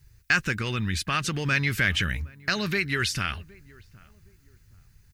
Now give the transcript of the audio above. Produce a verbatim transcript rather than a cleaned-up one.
Ethical and responsible manufacturing. Elevate your style.